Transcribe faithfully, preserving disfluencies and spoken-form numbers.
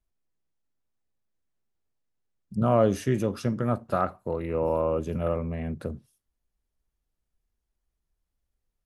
No, sì, gioco sempre in attacco io generalmente.